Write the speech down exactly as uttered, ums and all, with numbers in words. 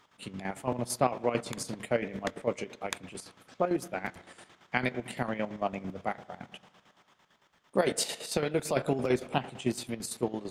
Okay, now if I want to start writing some code in my project, I can just close that and it will carry on running in the background. Great, so it looks like all those packages have installed